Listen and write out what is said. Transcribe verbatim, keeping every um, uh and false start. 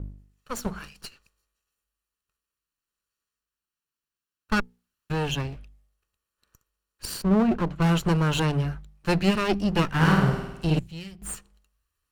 Posłuchajcie. Patrz wyżej. Snuj odważne marzenia. Wybieraj ideały i wiedz,